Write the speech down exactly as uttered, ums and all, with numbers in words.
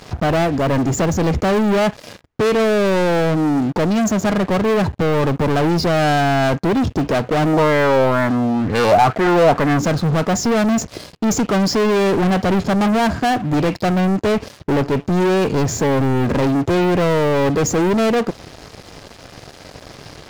para garantizarse la estadía, pero um, comienza a hacer recorridas por, por la villa turística cuando um, eh, acude a comenzar sus vacaciones, y si consigue una tarifa más baja, directamente lo que pide es el reintegro de ese dinero.